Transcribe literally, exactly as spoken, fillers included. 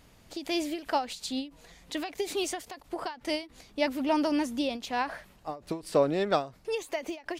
Tej z wielkości, czy faktycznie jest aż tak puchaty, jak wyglądał na zdjęciach. A tu co, nie ma? Niestety, jakoś